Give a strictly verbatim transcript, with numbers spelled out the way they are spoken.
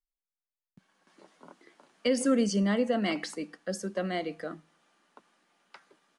És originari de Mèxic, a Sud-amèrica.